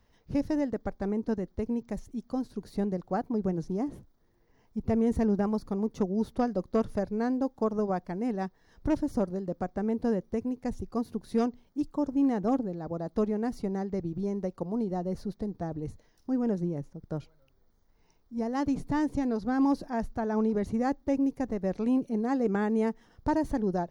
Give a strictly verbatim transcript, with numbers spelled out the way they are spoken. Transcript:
jefe del Departamento de Técnicas y Construcción del C U A D. Muy buenos días. Y también saludamos con mucho gusto al doctor Fernando Córdoba Canela, profesor del Departamento de Técnicas y Construcción y coordinador del Laboratorio Nacional de Vivienda y Comunidades Sustentables. Muy buenos días, doctor. Y a la distancia nos vamos hasta la Universidad Técnica de Berlín en Alemania para saludar